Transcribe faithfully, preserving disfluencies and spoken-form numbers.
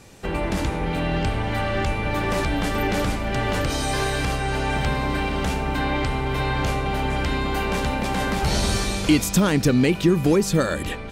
It's time to make your voice heard.